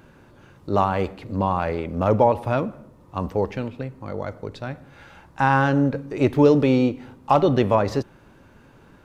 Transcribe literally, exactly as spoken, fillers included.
like my mobile phone, unfortunately, my wife would say, and it will be other devices.